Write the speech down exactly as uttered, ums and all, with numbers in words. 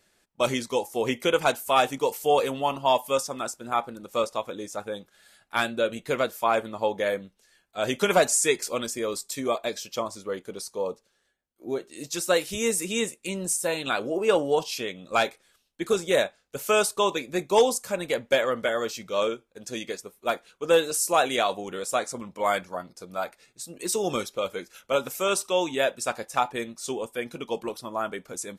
but he's got four. He could have had five. He got four in one half. First time that's been happened in the first half, at least, I think. And um, he could have had five in the whole game. Uh, he could have had six. Honestly, there was two extra chances where he could have scored. It's just like he is. He is insane. Like what we are watching, like because yeah, the first goal, the, the goals kind of get better and better as you go until you get to the like. Well, they're slightly out of order. It's like someone blind ranked them. Like it's it's almost perfect. But like, the first goal, yeah, it's like a tapping sort of thing. Could have got blocked on the line, but he puts it in.